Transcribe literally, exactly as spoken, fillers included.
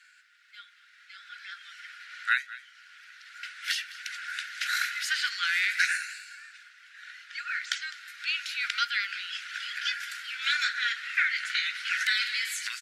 Ready? You're such a liar. You are so mean to your mother and me. You give your mama a heart attack. I missed